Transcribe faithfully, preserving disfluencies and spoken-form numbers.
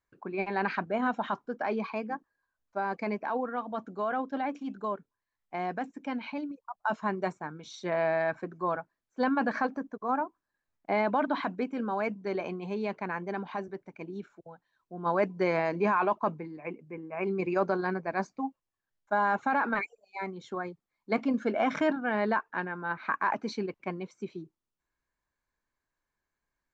الكليه اللي انا حباها، فحطيت اي حاجه. فكانت اول رغبه تجاره وطلعت لي تجاره. آه، بس كان حلمي ابقى في هندسه مش آه، في تجاره. بس لما دخلت التجاره آه، برضو حبيت المواد، لان هي كان عندنا محاسبه تكاليف و- ومواد آه، ليها علاقه بالعل- بالعلم الرياضه اللي انا درسته. ففرق معايا يعني شويه. لكن في الاخر آه، لا، انا ما حققتش اللي كان نفسي فيه.